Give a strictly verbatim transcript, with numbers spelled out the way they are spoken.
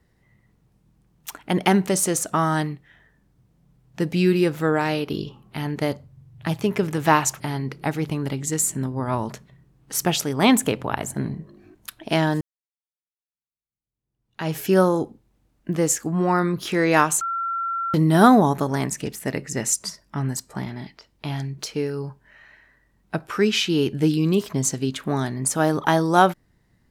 an emphasis on the beauty of variety, and that I think of the vast and everything that exists in the world, especially landscape-wise, and and I feel this warm curiosity to know all the landscapes that exist on this planet and to appreciate the uniqueness of each one. And so I, I love